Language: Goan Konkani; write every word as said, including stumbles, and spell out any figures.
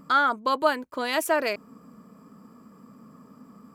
आं बबन खंय आसा रे?